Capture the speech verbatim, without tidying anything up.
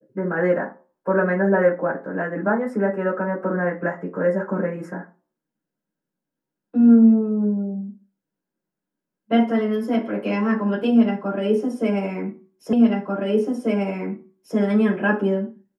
de madera, por lo menos la del cuarto. La del baño sí la quiero cambiar por una de plástico, de esas corredizas. Mm, Bertale, no sé, porque, ajá, como te dije, las corredizas se, se, dije, las corredizas se, se dañan rápido.